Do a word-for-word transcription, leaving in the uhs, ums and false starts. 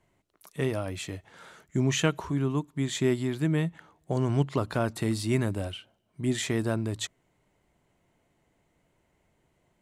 Ey Ayşe, yumuşak huyluluk bir şeye girdi mi onu mutlaka tezyin eder. Bir şeyden de çık.